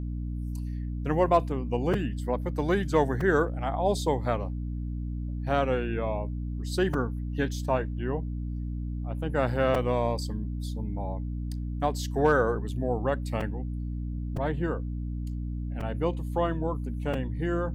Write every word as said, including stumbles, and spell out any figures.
Then what about the, the leads? Well, I put the leads over here, and I also had a had a uh, receiver hitch type deal. I think I had uh, some some uh, not square, it was more rectangle right here, and I built a framework that came here